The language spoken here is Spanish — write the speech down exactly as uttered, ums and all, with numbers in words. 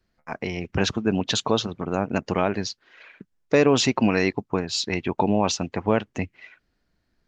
eh, frescos de muchas cosas, ¿verdad? Naturales. Pero sí, como le digo, pues eh, yo como bastante fuerte.